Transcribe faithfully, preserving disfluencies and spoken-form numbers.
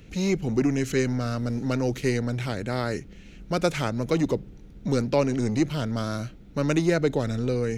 พี่ผมไปดูในเฟรมมามันมันโอเคมันถ่ายได้มาตรฐานมันก็อยู่กับเหมือนตอนอื่นๆที่ผ่านมามันไม่ได้แย่ไปกว่านั้นเลย